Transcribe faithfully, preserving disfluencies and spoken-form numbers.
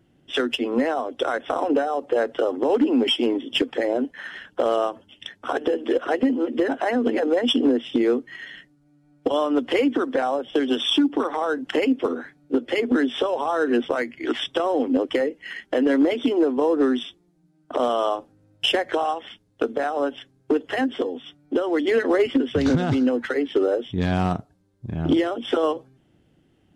searching now, I found out that uh, voting machines in Japan, uh, I, did, I didn't, I don't think I mentioned this to you. Well, on the paper ballots, there's a super hard paper. The paper is so hard, it's like stone, okay? And they're making the voters uh, check off the ballots with pencils. In other words, you didn't erase this thing, there'd be no trace of this. Yeah, yeah. You know, so